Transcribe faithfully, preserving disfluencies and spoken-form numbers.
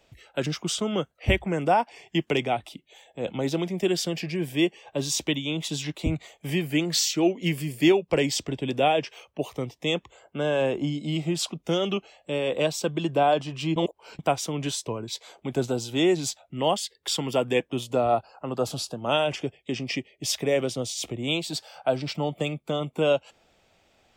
A gente costuma recomendar e pregar aqui, é, mas é muito interessante de ver as experiências de quem vivenciou e viveu para a espiritualidade por tanto tempo, né, e, e escutando é, essa habilidade de contação de histórias. Muitas das vezes, nós que somos adeptos da anotação sistemática, que a gente escreve as nossas experiências, a gente não tem tanta